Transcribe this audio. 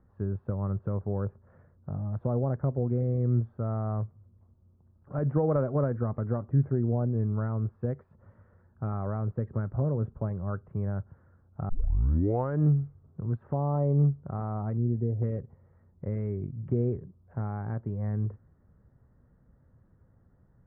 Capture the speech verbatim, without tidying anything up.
so on and so forth. Uh, so I won a couple games. Uh, I draw what I what I drop. I dropped two three one in round six. Uh, round six, my opponent was playing Arctina. Uh, one, it was fine. Uh, I needed to hit a gate uh, at the end.